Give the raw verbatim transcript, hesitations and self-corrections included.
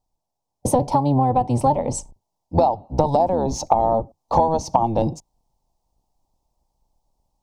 So tell me more about these letters. Well, the letters are correspondence